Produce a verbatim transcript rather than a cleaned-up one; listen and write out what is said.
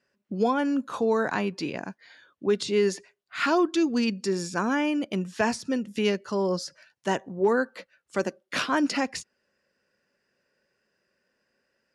one core idea, which is how do we design investment vehicles that work for the context